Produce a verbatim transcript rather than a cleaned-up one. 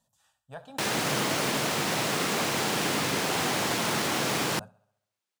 Jakým